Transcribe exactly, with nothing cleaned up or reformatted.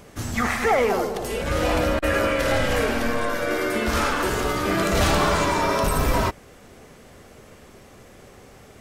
You failed!